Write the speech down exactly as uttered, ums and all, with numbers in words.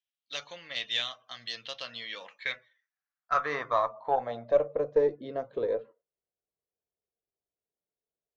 La commedia, ambientata a New York, aveva come interprete Ina Claire.